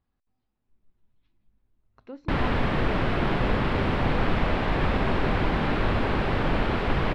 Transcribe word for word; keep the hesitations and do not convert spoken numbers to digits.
Кто снимал?